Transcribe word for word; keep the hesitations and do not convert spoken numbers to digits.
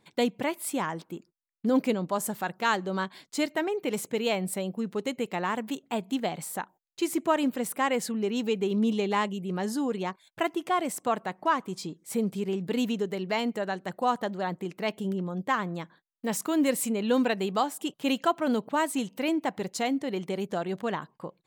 dai prezzi alti. Non che non possa far caldo, ma certamente l'esperienza in cui potete calarvi è diversa. Ci si può rinfrescare sulle rive dei mille laghi di Masuria, praticare sport acquatici, sentire il brivido del vento ad alta quota durante il trekking in montagna, nascondersi nell'ombra dei boschi che ricoprono quasi il trenta per cento del territorio polacco.